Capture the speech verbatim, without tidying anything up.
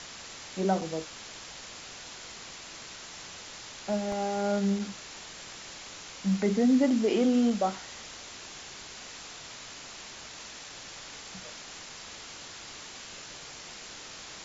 يلخبط. أم... بتنزل بإيه البحر؟